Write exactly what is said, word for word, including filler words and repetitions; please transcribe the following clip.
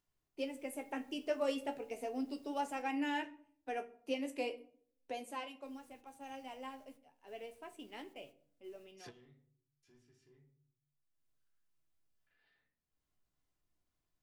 tienes que ser tantito egoísta porque según tú, tú vas a ganar, pero tienes que pensar en cómo hacer pasar al de al lado. A ver, es fascinante el dominó. Sí, sí, sí, sí.